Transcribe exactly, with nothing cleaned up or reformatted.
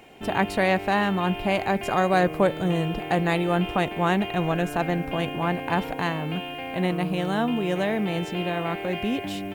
To X-Ray F M on K X R Y Portland at ninety-one point one and one oh seven point one F M. And in Nehalem, Wheeler, Manzanita, Rockaway Beach